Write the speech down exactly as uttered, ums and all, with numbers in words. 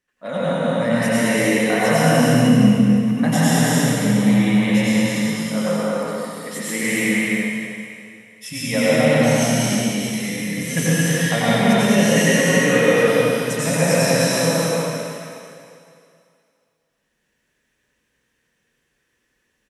Ah, este, hacen, hacen cosas como muy, muy explícitas, la verdad. Este, sí, además, este, a mí me gustaría hacer eso, pero suena gracioso.